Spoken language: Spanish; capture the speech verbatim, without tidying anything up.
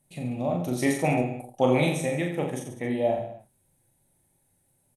que no, entonces como por un incendio creo que escogería